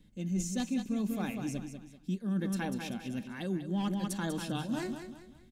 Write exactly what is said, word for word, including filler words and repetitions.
In his, in his second, second pro fight, fight he's like, he earned a title shot. He's like, I want a title shot. What?